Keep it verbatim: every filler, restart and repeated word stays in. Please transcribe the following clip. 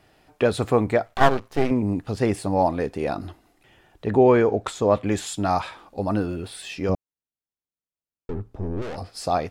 Så funkar allting precis som vanligt igen. Det går ju också att lyssna om man nu gör på sajt